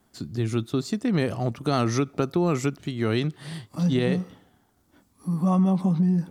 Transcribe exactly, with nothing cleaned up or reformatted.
des jeux de société, mais en tout cas un jeu de plateau, un jeu de figurines qui ouais, est... vingt, vingt, trente mille.